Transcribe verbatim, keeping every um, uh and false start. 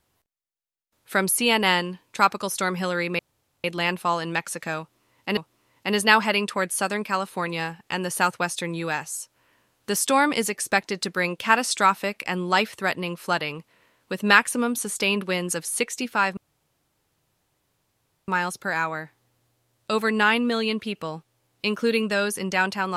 From C N N, Tropical Storm Hilary made landfall in Mexico and, and is now heading towards Southern California and the southwestern U S. The storm is expected to bring catastrophic and life-threatening flooding, with maximum sustained winds of sixty-five miles per hour. Over nine million people, including those in downtown